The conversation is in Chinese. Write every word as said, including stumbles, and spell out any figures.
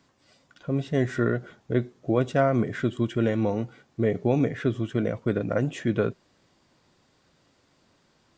他们现时为国家美式足球联盟、美国美式足球联会的南区的